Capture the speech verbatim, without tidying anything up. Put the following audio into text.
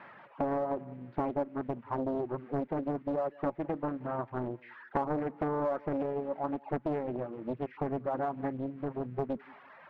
জায়গার মধ্যে ভালো এবং এটা যদি আর প্রফিটেবল না হয় তাহলে তো আসলে অনেক ক্ষতি হয়ে যাবে, বিশেষ করে যারা আমরা নিম্ন মধ্যবিত্ত